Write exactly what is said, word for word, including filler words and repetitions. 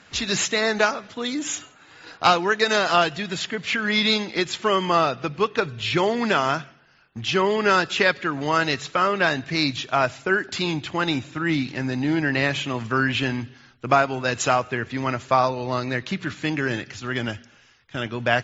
you to stand up, please. Uh, we're going to uh, do the scripture reading. It's from uh, the book of Jonah, Jonah chapter one. It's found on page uh, thirteen twenty-three in the New International Version, the Bible that's out there. If you want to follow along there, keep your finger in it because we're going to kind of go back